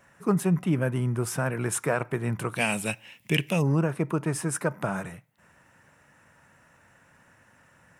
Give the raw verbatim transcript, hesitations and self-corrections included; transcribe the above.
consentiva di indossare le scarpe dentro casa per paura che potesse scappare.